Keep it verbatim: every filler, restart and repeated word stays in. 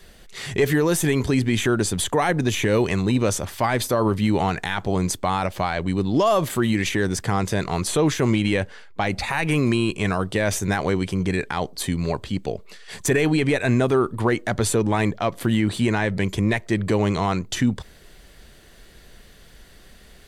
If you're listening, please be sure to subscribe to the show and leave us a five-star review on Apple and Spotify. We would love for you to share this content on social media by tagging me and our guests, and that way we can get it out to more people. Today, we have yet another great episode lined up for you. He and I have been connected going on two